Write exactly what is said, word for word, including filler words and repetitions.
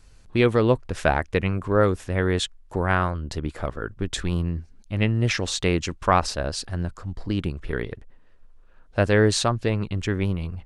We overlook the fact that in growth there is ground to be covered between an initial stage of process and the completing period, that there is something intervening